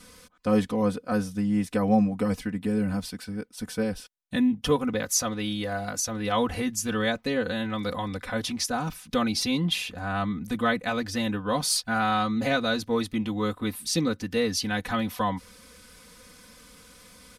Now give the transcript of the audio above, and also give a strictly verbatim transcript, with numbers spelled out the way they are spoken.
those guys, as the years go on, will go through together and have success. And talking about some of the uh, some of the old heads that are out there and on the on the coaching staff, Donnie Singe, um, the great Alexander Ross, um, how those boys been to work with, similar to Des, you know, coming from